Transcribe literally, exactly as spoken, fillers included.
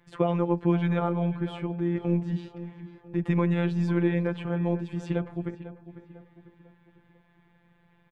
L'histoire ne repose généralement que sur des on-dit, des témoignages isolés et naturellement difficiles à prouver.